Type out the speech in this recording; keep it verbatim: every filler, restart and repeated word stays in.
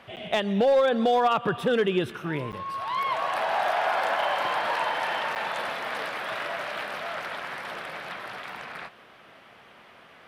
and more and more opportunity is created.